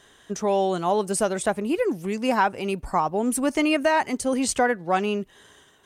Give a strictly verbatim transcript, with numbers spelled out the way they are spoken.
control and all of this other stuff. And he didn't really have any problems with any of that until he started running